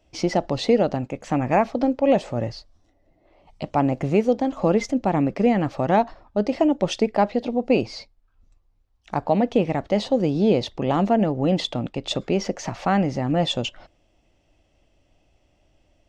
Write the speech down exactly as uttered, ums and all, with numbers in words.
Εσείς αποσύρωταν και ξαναγράφονταν πολλές φορές. Επανεκδίδονταν χωρίς την παραμικρή αναφορά ότι είχαν αποστεί κάποια τροποποίηση. Ακόμα και οι γραπτές οδηγίες που λάμβανε ο Winston και τις οποίες εξαφάνιζε αμέσως